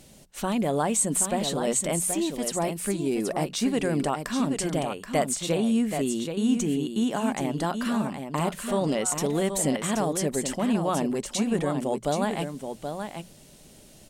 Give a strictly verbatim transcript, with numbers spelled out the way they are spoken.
Find a licensed Find specialist a licensed and see if it's right for you at Juvederm dot com today. That's J U V E D E R M dot com. Add fullness to lips in adults over twenty-one with Juvederm Volbella.